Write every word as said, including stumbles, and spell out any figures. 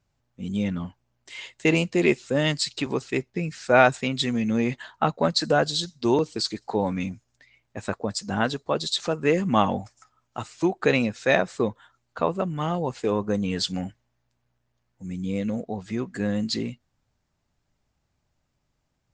Menino, seria interessante que você pensasse em diminuir a quantidade de doces que come. Essa quantidade pode te fazer mal. Açúcar em excesso causa mal ao seu organismo. O menino ouviu Gandhi